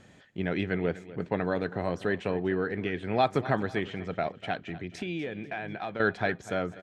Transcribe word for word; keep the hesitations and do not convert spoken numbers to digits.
you know, even with with one of our other co-hosts, Rachel, we were engaged in lots of conversations about ChatGPT and and other types of